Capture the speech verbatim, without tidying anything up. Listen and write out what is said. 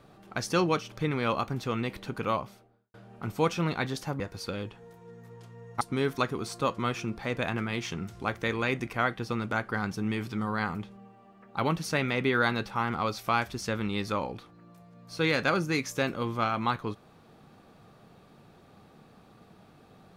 I still watched Pinwheel up until Nick took it off. Unfortunately, I just have the episode. It moved like it was stop motion paper animation, like they laid the characters on the backgrounds and moved them around. I want to say maybe around the time I was five to seven years old. So yeah, that was the extent of uh, Michael's